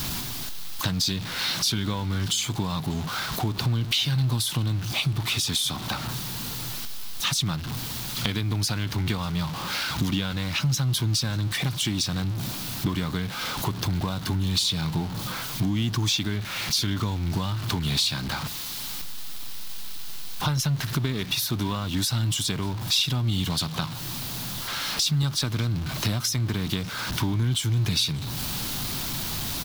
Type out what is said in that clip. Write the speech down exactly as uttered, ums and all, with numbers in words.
단지 즐거움을 추구하고 고통을 피하는 것으로는 행복해질 수 없다. 하지만 에덴 동산을 동경하며 우리 안에 항상 존재하는 쾌락주의자는 노력을 고통과 동일시하고 무의도식을 즐거움과 동일시한다. 환상 특급의 에피소드와 유사한 주제로 실험이 이루어졌다. 심리학자들은 대학생들에게 돈을 주는 대신